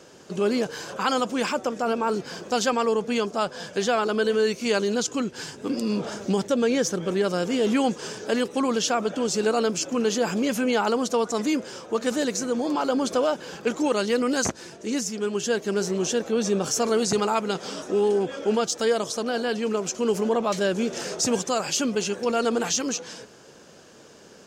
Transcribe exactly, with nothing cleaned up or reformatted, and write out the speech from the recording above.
دولية عنا نبوية حتى مع الجامعة الأوروبية مع الجامعة الأمريكية، يعني الناس كل مهتمة ياسر بالرياضة هذه. اليوم اللي نقولوا للشعب التونسي اللي رانا باش يكون نجاح مئة بالمئة على مستوى التنظيم، وكذلك زاد مهم على مستوى الكرة، لأنه الناس يزيم المشاركة لازم المشاركة ويزيم خسرنا ويزيم ملعبنا وماتش طيارة خسرناه. لا اليوم باش نكونوا في المربع الذهبي سي مختار حشم باش يقول أنا ما نحشمش.